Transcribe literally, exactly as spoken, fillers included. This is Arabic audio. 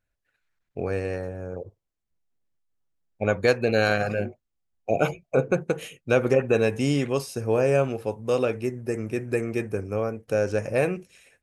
وانا بجد انا انا لا بجد انا دي بص هواية مفضلة جدا جدا جدا. لو انت زهقان